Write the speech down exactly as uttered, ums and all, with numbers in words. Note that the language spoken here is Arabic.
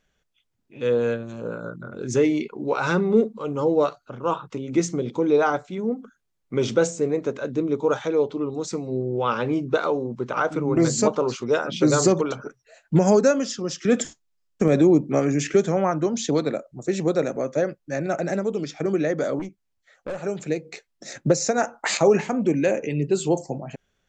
آه، زي واهمه ان هو راحه الجسم لكل لاعب فيهم، مش بس ان انت تقدم لي كرة حلوه طول الموسم وعنيد بقى وبتعافر وانك بطل بالظبط وشجاع، الشجاعه مش كل بالظبط. حاجه. ما هو ده مش مشكلتهم يا دود، ما مش مشكلتهم، هم ما عندهمش بدلاء، ما فيش بدلاء بقى، فاهم يعني؟ انا انا أنا برضه مش هلوم اللعيبه قوي ولا هلوم فليك، بس انا هقول الحمد لله ان ده ظروفهم،